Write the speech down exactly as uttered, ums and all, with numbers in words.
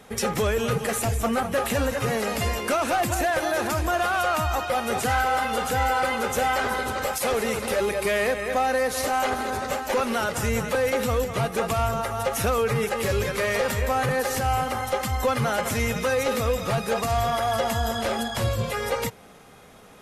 बोल के सपना देखल के कहे चल हमरा अपन जान जान जान छोड़ी कल के परेशान कोना जीबे हो भगवान छोड़ी कल के परेशान कोना जीबे हो भगवान।